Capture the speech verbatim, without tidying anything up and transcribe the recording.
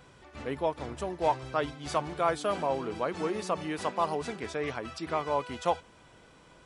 美國同中國第二十五屆商貿聯委會十二月十八號星期四喺芝加哥結束。